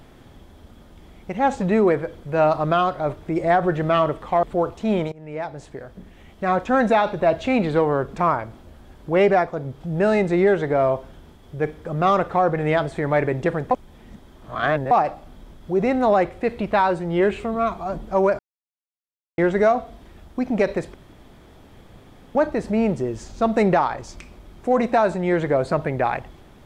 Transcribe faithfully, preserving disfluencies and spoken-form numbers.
It has to do with the amount of the average amount of carbon fourteen in the atmosphere. Now it turns out that that changes over time. Way back like millions of years ago, the amount of carbon in the atmosphere might have been different. But within the like fifty thousand years from uh, uh, years ago, we can get this. What this means is something dies. forty thousand years ago, something died.